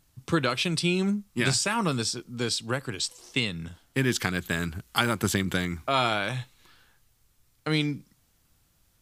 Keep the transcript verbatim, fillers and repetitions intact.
production team, yeah. the sound on this this record is thin. It is kind of thin. I thought the same thing. Uh, I mean,